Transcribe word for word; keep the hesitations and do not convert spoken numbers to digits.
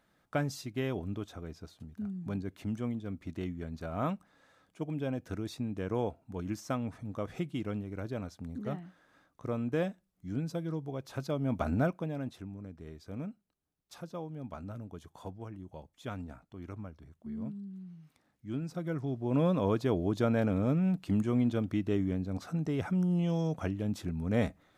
약간씩의 온도차가 있었습니다. 음. 먼저 김종인 전 비대위원장 조금 전에 들으신 대로 뭐 일상과 회기 이런 얘기를 하지 않았습니까? 네. 그런데 윤석열 후보가 찾아오면 만날 거냐는 질문에 대해서는 찾아오면 만나는 거지 거부할 이유가 없지 않냐 또 이런 말도 했고요. 음. 윤석열 후보는 어제 오전에는 김종인 전 비대위원장 선대위 합류 관련 질문에